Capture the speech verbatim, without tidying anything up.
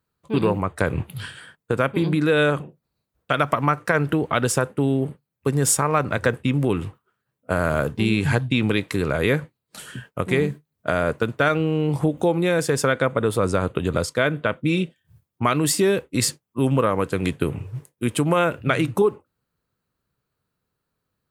tu hmm. diorang makan. Tetapi hmm. bila tak dapat makan tu, ada satu penyesalan akan timbul uh, di hmm. hati mereka lah ya. Okey. Hmm. Uh, tentang hukumnya saya serahkan pada Ustazah untuk jelaskan, tapi manusia is lumrah macam gitu. Cuma nak ikut